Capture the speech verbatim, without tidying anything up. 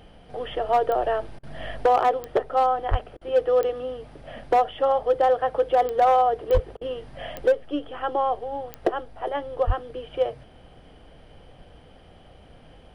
گوشه ها دارم با عروسکان عکسی دور میز، با شاه و دلغک و جلاد لزگی، لزگی که هم آهوست هم پلنگ و هم بیشه.